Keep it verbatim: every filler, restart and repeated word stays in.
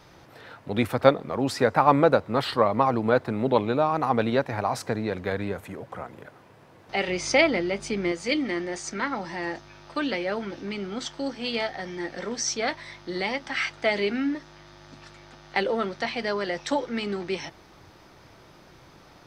مضيفة أن روسيا تعمدت نشر معلومات مضللة عن عملياتها العسكرية الجارية في أوكرانيا. الرسالة التي ما زلنا نسمعها كل يوم من موسكو هي أن روسيا لا تحترم الأمم المتحدة ولا تؤمن بها.